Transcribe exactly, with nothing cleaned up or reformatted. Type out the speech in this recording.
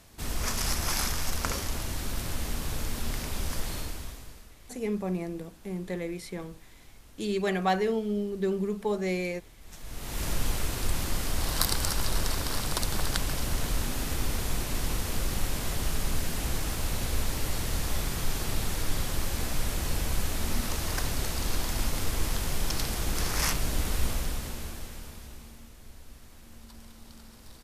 Siguen poniendo en televisión. Y bueno, va de un, de un grupo de...